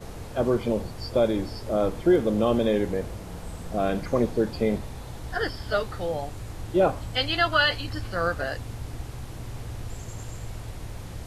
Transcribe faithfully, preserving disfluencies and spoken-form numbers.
Aboriginal Studies. Uh, three of them nominated me uh, in twenty thirteen. That is so cool. Yeah. And you know what? You deserve it.